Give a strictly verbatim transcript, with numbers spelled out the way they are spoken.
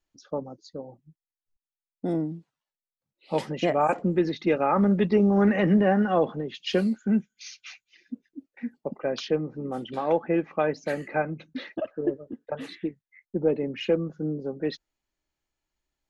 Transformation. Hm. Auch nicht ja. warten, bis sich die Rahmenbedingungen ändern, auch nicht schimpfen. Obgleich Schimpfen manchmal auch hilfreich sein kann. Dann über dem Schimpfen so ein bisschen